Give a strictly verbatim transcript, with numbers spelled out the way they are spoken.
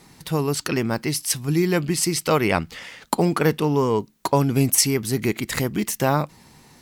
თოლოს კლიმატის ცვლილების ისტორია კონკრეტულ კონვენციებზე გეკითხებით და